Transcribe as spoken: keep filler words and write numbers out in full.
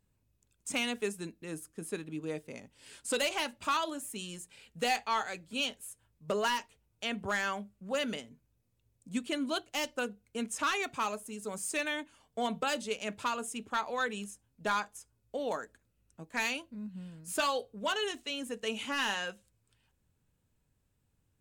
TANF is the, is considered to be welfare. So they have policies that are against black and brown women. You can look at the entire policies on Center on Budget and Policy Priorities dot org. Okay? Mm-hmm. So one of the things that they have